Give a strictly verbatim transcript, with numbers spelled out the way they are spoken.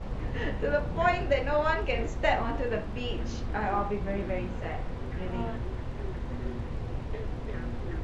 To the point that no one can step onto the beach. I'll be very, very sad. Really.